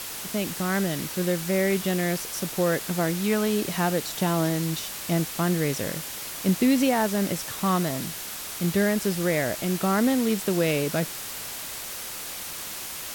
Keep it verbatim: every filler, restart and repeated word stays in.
to thank Garmin for their very generous support of our yearly Habits Challenge and fundraiser. Enthusiasm is common, endurance is rare, and Garmin leads the way by